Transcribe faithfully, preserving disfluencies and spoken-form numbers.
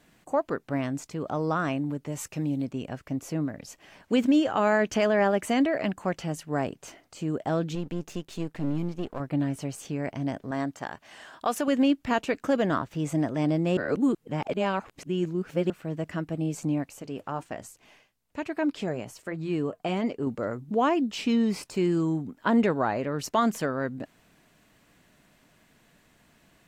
corporate brands to align with this community of consumers. With me are Taylor Alexander and Cortez Wright, two L G B T Q community organizers here in Atlanta. Also with me, Patrick Klibanoff. He's an Atlanta neighbor for the company's New York City office. Patrick, I'm curious, for you and Uber, why choose to underwrite or sponsor or